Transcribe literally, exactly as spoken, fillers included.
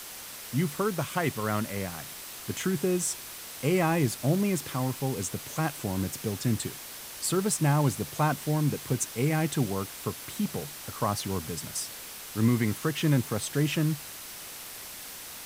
You've heard the hype around A I. The truth is, A I is only as powerful as the platform it's built into. ServiceNow is the platform that puts A I to work for people across your business, removing friction and frustration,